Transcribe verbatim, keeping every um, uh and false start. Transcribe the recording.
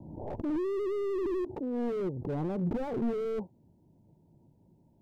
He's gonna get you.